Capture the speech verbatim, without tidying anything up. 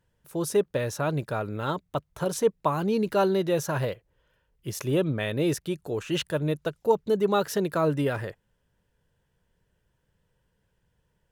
फ़ों से पैसा निकालना पत्थर से पानी निकालने जैसा है, इसलिए मैंने इसकी कोशिश करने तक को अपने दिमाग से निकाल दिया है।